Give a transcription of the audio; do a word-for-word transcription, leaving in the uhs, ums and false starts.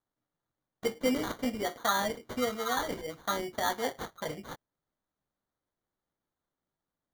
The finish can be applied to a variety of honey tablets, plates,